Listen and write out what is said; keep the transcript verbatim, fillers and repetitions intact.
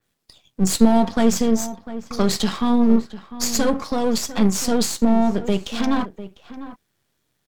In small places, close to home, so close and so small that they cannot